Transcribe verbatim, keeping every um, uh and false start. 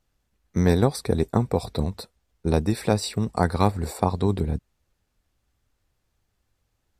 Mais lorsqu'elle est importante, la déflation aggrave le fardeau de la dette.